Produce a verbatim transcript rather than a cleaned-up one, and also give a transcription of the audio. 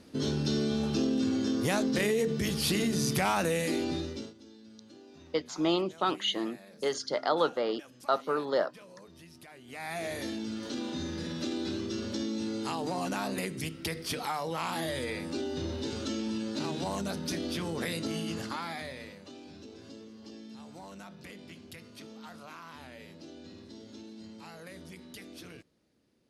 Yeah, baby, she's got it. Its main function is to elevate upper lip. Yeah. I wanna levitate you away. I wanna set you ready high. I wanna baby get you alive. I levitate you.